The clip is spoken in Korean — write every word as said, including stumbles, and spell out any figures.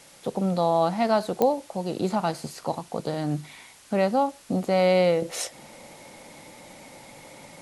조금 더 해가지고 거기 이사 갈 수 있을 것 같거든. 그래서 이제